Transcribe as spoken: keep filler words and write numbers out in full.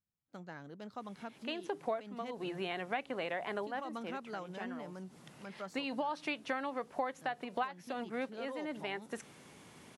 gained support from a Louisiana regulator and eleven state attorney generals. The Wall Street Journal reports that the Blackstone Group is in advanced discussion